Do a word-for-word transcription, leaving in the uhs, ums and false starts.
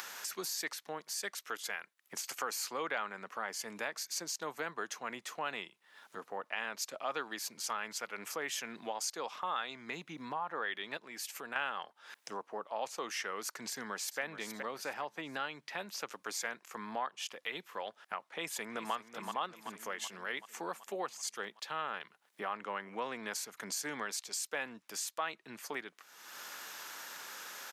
This was six point six percent. It's the first slowdown in the price index since November twenty twenty. The report adds to other recent signs that inflation, while still high, may be moderating, at least for now. The report also shows consumer spending rose a healthy nine-tenths of a percent from March to April, outpacing the month-to-month inflation rate for a fourth straight time. The ongoing willingness of consumers to spend despite inflated